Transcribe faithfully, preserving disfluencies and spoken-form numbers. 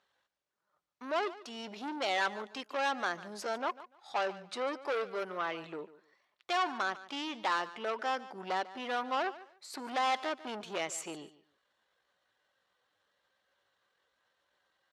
মই টিভি মেৰামতি কৰা মানুহজনক সহ্যই কৰিব নোৱাৰিলো। তেওঁ মাটিৰ দাগ লগা গোলাপী ৰঙৰ চোলা এটা পিন্ধি আছিল।